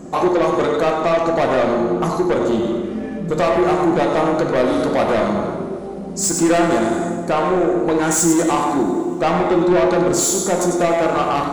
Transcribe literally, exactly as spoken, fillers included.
Aku telah berkata kepadamu, aku pergi, tetapi aku datang kembali kepadamu. Sekiranya kamu mengasihi aku, kamu tentu akan bersuka cita karena aku